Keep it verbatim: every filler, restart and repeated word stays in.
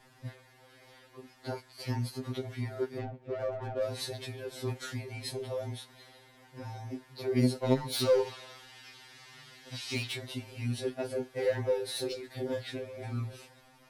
that tends to appear in uh, situations like three D sometimes. Um, there is also a feature to use it as an air mouse, so you can actually move